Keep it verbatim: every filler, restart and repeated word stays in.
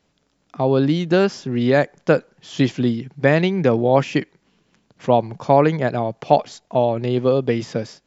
our leaders reacted swiftly banning the warship from calling at our ports or naval bases